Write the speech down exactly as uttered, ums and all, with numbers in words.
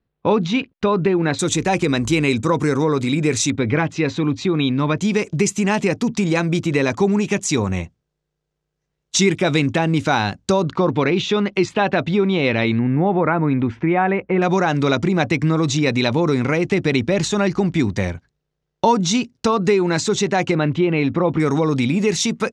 Oggi Todd è una società che mantiene il proprio ruolo di leadership grazie a soluzioni innovative destinate a tutti gli ambiti della comunicazione. Circa vent'anni fa, Todd Corporation è stata pioniera in un nuovo ramo industriale elaborando la prima tecnologia di lavoro in rete per i personal computer. Oggi Todd è una società che mantiene il proprio ruolo di leadership